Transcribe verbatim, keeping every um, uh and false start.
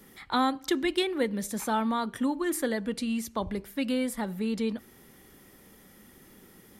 Um, to begin with, Mister Sarma, global celebrities, public figures have weighed in